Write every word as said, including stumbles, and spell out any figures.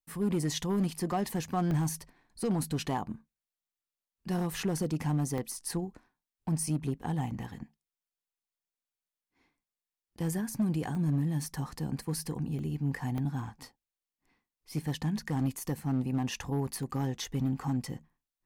früh dieses Stroh nicht zu Gold versponnen hast, so musst du sterben.« Darauf schloss er die Kammer selbst zu, und sie blieb allein darin. Da saß nun die arme Müllerstochter und wusste um ihr Leben keinen Rat. Sie verstand gar nichts davon, wie man Stroh zu Gold spinnen konnte,